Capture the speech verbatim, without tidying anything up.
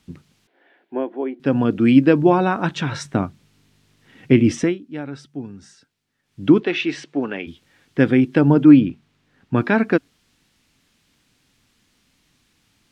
Mă voi tămădui de boala aceasta. Elisei i-a răspuns: du-te și spune-i, te vei tămădui, măcar că